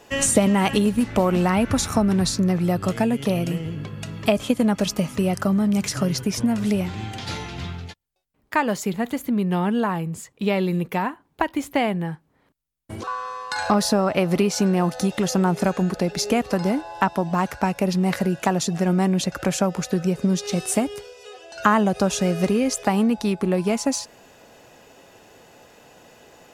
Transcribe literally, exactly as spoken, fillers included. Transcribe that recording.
Σε ένα ήδη πολλά υποσχόμενο συναυλιακό καλοκαίρι, έρχεται να προσθεθεί ακόμα μια ξεχωριστή συναυλία. Καλώς ήρθατε στη Minoan Lines. Για ελληνικά, πατήστε ένα. Όσο ευρύς είναι ο κύκλος των ανθρώπων που το επισκέπτονται, από backpackers μέχρι καλοσυνδερωμένους εκπροσώπους του διεθνούς jet set, άλλο τόσο ευρύες θα είναι και οι επιλογές σας